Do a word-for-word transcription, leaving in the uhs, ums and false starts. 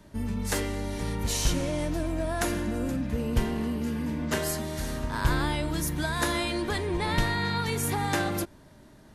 The shimmer of moonbeams. I was blind, but now he's helped.